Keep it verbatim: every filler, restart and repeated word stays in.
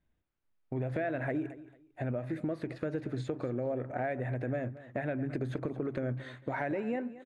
وده فعلا حقيقي. احنا بقى في في مصر اكتفاء ذاتي في السكر، اللي هو عادي احنا تمام، احنا اللي بننتج السكر كله تمام. وحاليا